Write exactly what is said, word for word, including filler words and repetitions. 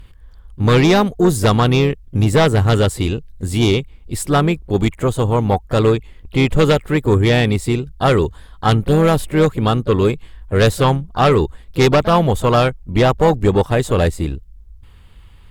মৰিয়াম-উজ-জামানীৰ নিজা জাহাজ আছিল যিয়ে ইছলামিক পবিত্ৰ চহৰ মক্কালৈ তীৰ্থযাত্ৰী কঢ়িয়াই আনিছিল আৰু আন্তঃৰাষ্ট্ৰীয় সীমান্তলৈ ৰেচম আৰু কেইবাটাও মছলাৰ ব্যাপক ব্যৱসায় চলাইছিল।